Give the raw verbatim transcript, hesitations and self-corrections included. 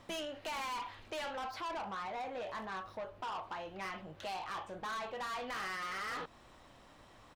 จริงแกเตรียมรับช่อดอกไม้ได้เลยอนาคตต่อไปงานของแกอาจจะได้ก็ได้นะ